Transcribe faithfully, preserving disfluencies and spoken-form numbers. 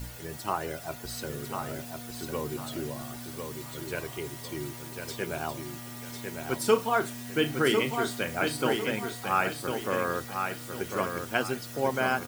an entire episode, entire episode devoted to, uh, devoted to, dedicated to Tim Allen. But so far it's been pretty so interesting. I still think I prefer the Drunken Peasants format.